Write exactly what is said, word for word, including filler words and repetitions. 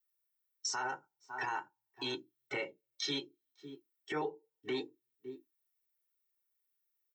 あかいてききょり